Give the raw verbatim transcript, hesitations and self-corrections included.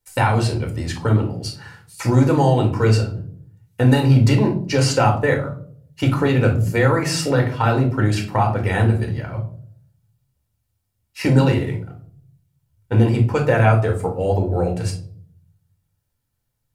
thousand of these criminals, threw them all in prison, and then he didn't just stop there. He created a very slick, highly produced propaganda video humiliating them. And then he put that out there for all the world to see.